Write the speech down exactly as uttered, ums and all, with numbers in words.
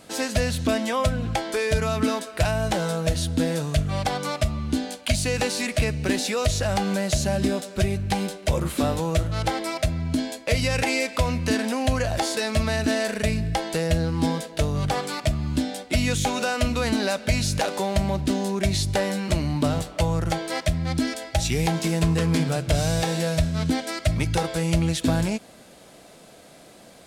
Es de español, pero hablo cada vez peor. Quise decir que preciosa, me salió pretty, por favor. Ella ríe con ternura, se me derrite el motor. Y yo sudando en la pista como turista en un vapor. Si entiende mi batalla, mi torpe inglés pani